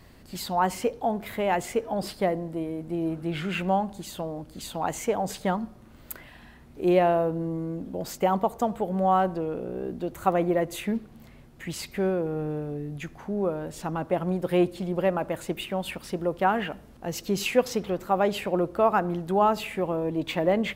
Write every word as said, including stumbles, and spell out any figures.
qui sont assez ancrées, assez anciennes, des, des, des jugements qui sont, qui sont assez anciens. Et euh, bon, c'était important pour moi de, de travailler là-dessus, puisque euh, du coup, euh, ça m'a permis de rééquilibrer ma perception sur ces blocages. Euh, ce qui est sûr, c'est que le travail sur le corps a mis le doigt sur euh, les challenges